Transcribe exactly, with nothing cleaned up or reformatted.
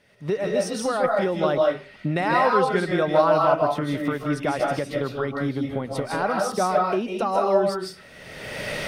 The, and this, this is where, where I feel, I feel like, like now, now there's going to be a lot of opportunity for these guys to get to their break-even point. So Adam Scott, eight dollars.